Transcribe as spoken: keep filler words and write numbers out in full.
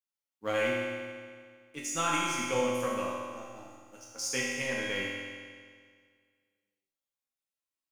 right? It's not easy going from a, a, a state candidate